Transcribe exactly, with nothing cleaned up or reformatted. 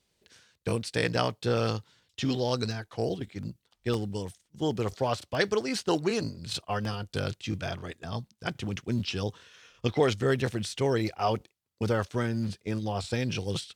Don't stand out uh, too long in that cold. You can get a little bit of, a little bit of frostbite, but at least the winds are not uh, too bad right now. Not too much wind chill. Of course, very different story out with our friends in Los Angeles.